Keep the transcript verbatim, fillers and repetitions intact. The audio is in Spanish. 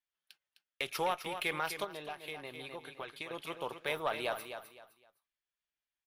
echó a pique más tonelaje enemigo que cualquier otro torpedo aliado.